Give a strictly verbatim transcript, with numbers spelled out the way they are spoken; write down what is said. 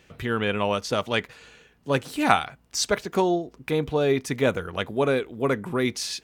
pyramid and all that stuff. Like, like yeah, spectacle gameplay together. Like, what a what a great